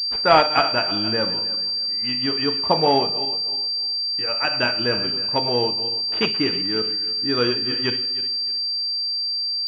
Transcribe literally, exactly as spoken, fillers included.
start at that level. You, you, you come out, you're at that level, you come out kicking, you, you know, you, you, you